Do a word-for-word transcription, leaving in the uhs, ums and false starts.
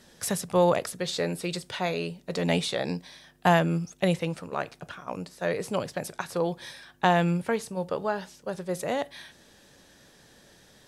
accessible exhibition, so you just pay a donation, um, anything from like a pound, so it's not expensive at all. Um, very small, but worth worth a visit.